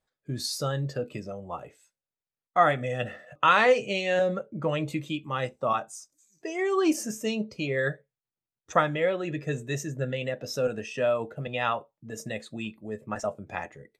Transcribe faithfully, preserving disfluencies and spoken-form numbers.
whose son took his own life. All right, man. I am going to keep my thoughts fairly succinct here, primarily because this is the main episode of the show coming out this next week with myself and Patrick.